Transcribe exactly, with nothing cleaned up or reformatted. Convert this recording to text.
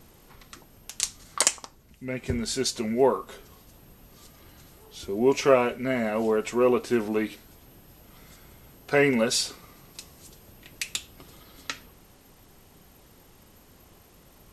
making the system work. So we'll try it now where it's relatively painless.